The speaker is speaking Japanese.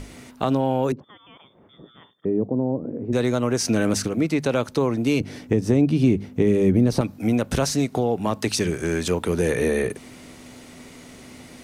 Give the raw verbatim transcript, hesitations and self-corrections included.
あの横の左側のレッスンになりますけど、見ていただく通りに前期比、えー、皆さんみんなプラスにこう回ってきている状況で、えー